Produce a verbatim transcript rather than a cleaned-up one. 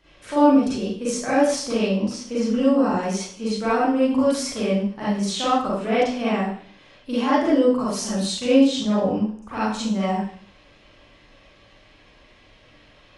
Formity, his earth stains, his blue eyes, his brown wrinkled skin, and his shock of red hair. He had the look of some strange gnome crouching there.